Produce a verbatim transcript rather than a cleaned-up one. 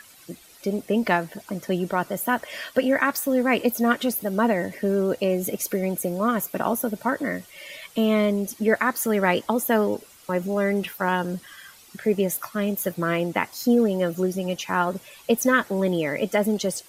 didn't think of until you brought this up. But you're absolutely right. It's not just the mother who is experiencing loss, but also the partner. And you're absolutely right. Also, I've learned from previous clients of mine that healing of losing a child, it's not linear. It doesn't just